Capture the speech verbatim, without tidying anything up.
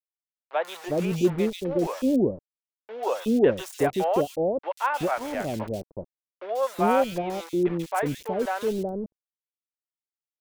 Weil die Bewegung der Ur. Ur, Ur, das ist der, das ist Ort, der Ort, wo Abraham, wo Abraham herkommt. Ur war, Ur war eben im Falschstummenland